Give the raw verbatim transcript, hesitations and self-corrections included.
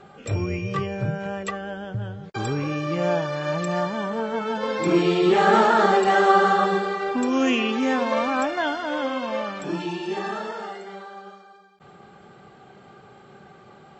ఉయ్యాల ఉయ్యాల ఉయ్యాల ఉయ్యాల ఉయ్యాల.